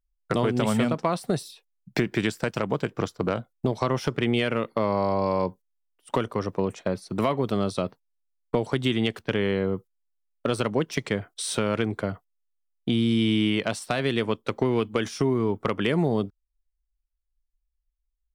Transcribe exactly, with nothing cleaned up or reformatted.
в какой-то момент... несет опасность. Перестать работать просто, да? Ну, хороший пример, э, сколько уже получается? Два года назад поуходили некоторые разработчики с рынка и оставили вот такую вот большую проблему